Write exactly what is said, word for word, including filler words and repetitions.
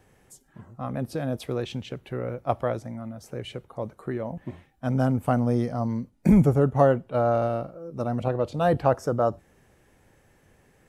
Mm-hmm. um, and, it's, and its relationship to an uprising on a slave ship called the Creole. Mm-hmm. And then finally, um, the third part uh, that I'm going to talk about tonight talks about